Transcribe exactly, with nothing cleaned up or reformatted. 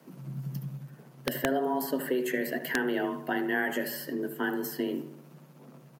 The film also features a cameo by Nargis in the final scene.